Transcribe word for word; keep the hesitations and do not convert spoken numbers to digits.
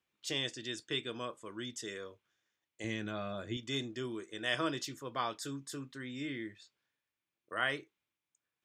chance to just pick him up for retail, and uh, he didn't do it. And that hunted you for about two, two, three years, right?